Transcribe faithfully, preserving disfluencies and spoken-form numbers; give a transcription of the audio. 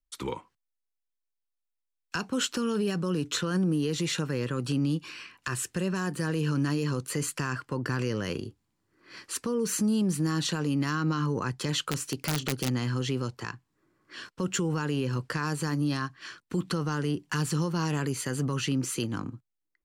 Apoštolovia boli členmi Ježišovej rodiny a sprevádzali ho na jeho cestách po Galilei. Spolu s ním znášali námahu a ťažkosti každodenného života. Počúvali jeho kázania, putovali a zhovárali sa s Božím synom.